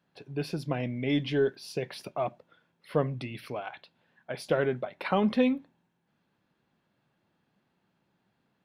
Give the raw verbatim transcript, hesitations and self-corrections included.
This is my major sixth up from D flat. I started by counting,